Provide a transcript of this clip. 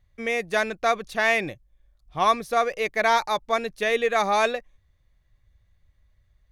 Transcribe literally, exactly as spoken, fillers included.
मे जनतब छनि, हमसब एकरा अपन चलि रहल